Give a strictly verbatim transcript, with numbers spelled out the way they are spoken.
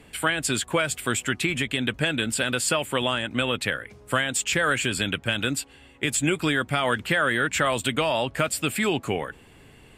France's quest for strategic independence and a self-reliant military. France cherishes independence. Its nuclear-powered carrier, Charles de Gaulle, cuts the fuel cord.